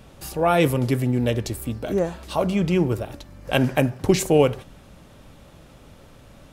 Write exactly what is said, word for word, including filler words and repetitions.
thrive on giving you negative feedback. Yeah. How do you deal with that and, and push forward?